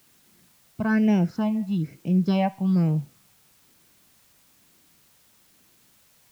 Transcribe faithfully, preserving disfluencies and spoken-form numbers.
Prana, Sanjeev, and Jayakumar.